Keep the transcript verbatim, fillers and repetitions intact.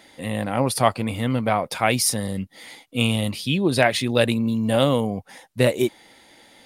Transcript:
and I was talking to him about Tyson, and he was actually letting me know that it